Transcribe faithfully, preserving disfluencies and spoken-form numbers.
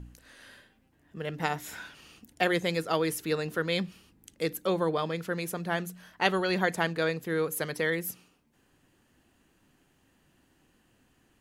I'm an empath. Everything is always feeling for me. It's overwhelming for me sometimes. I have a really hard time going through cemeteries.